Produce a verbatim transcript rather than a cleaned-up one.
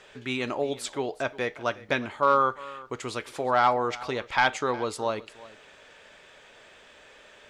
be an old school epic like Ben-Hur, which was like four hours. Cleopatra was like